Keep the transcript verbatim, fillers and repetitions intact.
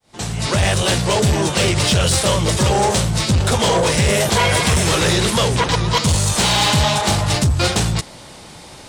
Rattle and roll, baby, just on the floor. Come over here and do a little more.